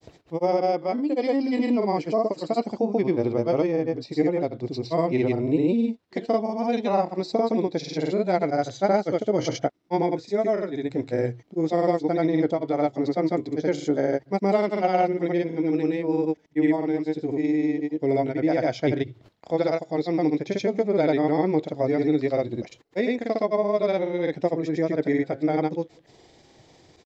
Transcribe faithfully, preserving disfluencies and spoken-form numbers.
و همین دلیل نمایشگاه فرصت خوبی بود برای بسیاری از دوستان ایرانی که کتاب‌های گرافیک‌ساز منتشر شده در دسترس داشته باشند. ما بسیار دیدیم که دوستان گفتن این کتاب در افغانستان منتشر شده. مثلا فرض کنید نمونه و دیوان صوفی غلام نبی اشعری خود در افغانستان منتشر شد و در ایران متقاضیان زیادی داشت. این کتاب‌ها در کتاب‌فروشی‌ها طبیعتاً نبود.